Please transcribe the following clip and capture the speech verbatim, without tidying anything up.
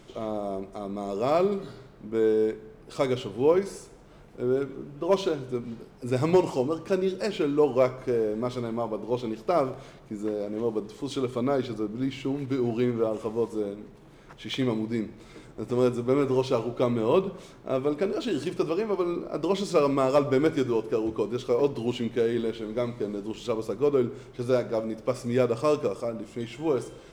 המהר"ל בחג השבועס, דרושה, זה, זה המון חומר, כנראה שלא רק מה שנאמר בדרושה נכתב, כי זה, אני אומר בדפוס שלפניי, שזה בלי שום ביאורים והרחבות, זה שישים עמודים. זאת אומרת, זה באמת דרושה ארוכה מאוד, אבל כנראה שהרחיב את הדברים, אבל הדרושה של המהר"ל באמת ידועות כארוכות. יש לך עוד דרושים כאלה, שהם גם כן דרוש שבס הגודל, שזה אגב נתפס מיד אחר כך, לפני שבועס,